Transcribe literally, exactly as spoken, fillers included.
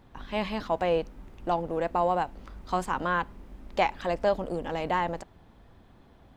ให้ให้เขาไปลองดูได้ป่าวว่าแบบเขาสามารถแกะคาแรคเตอร์คนอื่นอะไรได้มาจาก